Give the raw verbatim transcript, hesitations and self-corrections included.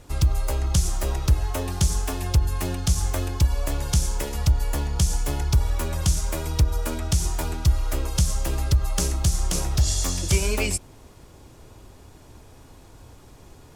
Девять